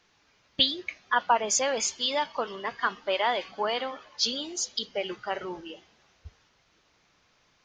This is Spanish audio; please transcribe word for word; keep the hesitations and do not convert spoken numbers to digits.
Pink aparece vestida con una campera de cuero, jeans y peluca rubia.